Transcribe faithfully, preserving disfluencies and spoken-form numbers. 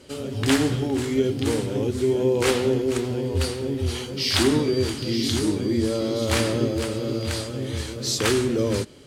Duhuje podło, szurek i zuja, sejlo.